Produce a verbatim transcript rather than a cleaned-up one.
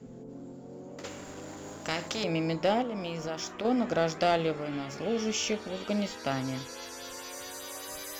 какими медалями и за что награждали военнослужащих в афганистане?